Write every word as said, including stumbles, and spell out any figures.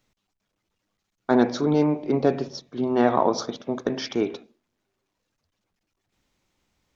Eine zunehmend interdisziplinäre Ausrichtung entsteht.